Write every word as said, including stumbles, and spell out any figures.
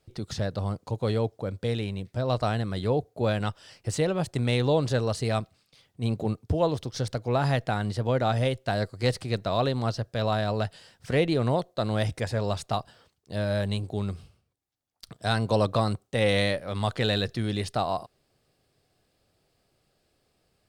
tuohon koko joukkueen peliin, niin pelataan enemmän joukkueena, ja selvästi meillä on sellaisia, niin kun puolustuksesta kun lähdetään, niin se voidaan heittää joko keskikentän alimmaisen pelaajalle. Fredi on ottanut ehkä sellaista öö, niin kun N'Golo Kanté, Makelele tyylistä